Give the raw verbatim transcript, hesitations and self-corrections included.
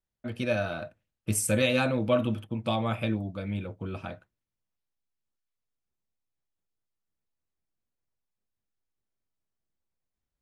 كده في السريع يعني، وبرضه بتكون طعمها حلو وجميل وكل حاجة.